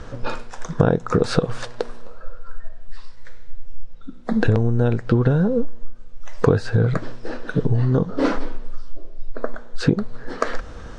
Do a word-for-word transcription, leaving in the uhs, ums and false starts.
Microsoft. De una altura puede ser uno, sí,